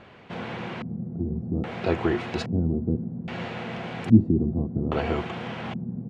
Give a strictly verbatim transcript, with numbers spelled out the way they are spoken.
It's not that great for this camera, but you see what I'm talking about, I hope.